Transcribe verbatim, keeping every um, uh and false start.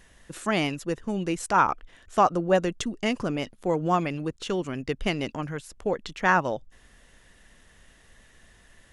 Friends with whom they stopped thought the weather too inclement for a woman with children dependent on her support to travel.